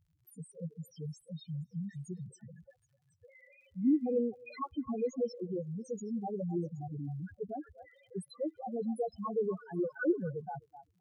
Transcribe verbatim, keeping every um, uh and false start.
Das ist jetzt erstmal immer wieder Zeit. Wie haben Kapitalismus und die gewisse Sinnweise haben wir gerade nachgedacht. Es trifft aber dieser Tage noch eine andere Debatte.